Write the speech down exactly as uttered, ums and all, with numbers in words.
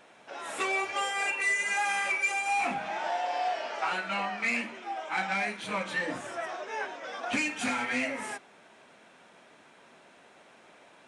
And not me and I churches. King James.